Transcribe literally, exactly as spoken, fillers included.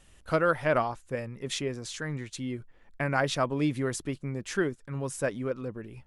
Cut her head off, then, if she is a stranger to you, and I shall believe you are speaking the truth and will set you at liberty."